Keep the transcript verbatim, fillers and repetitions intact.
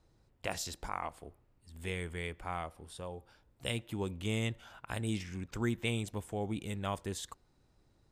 That's just powerful. It's very, very powerful. So thank you again. I need you to do three things before we end off this.